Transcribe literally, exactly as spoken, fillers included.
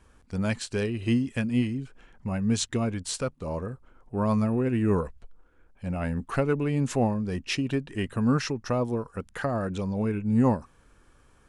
The next day he and Eve, my misguided stepdaughter, were on their way to Europe, and I am credibly informed they cheated a commercial traveler at cards on the way to New York.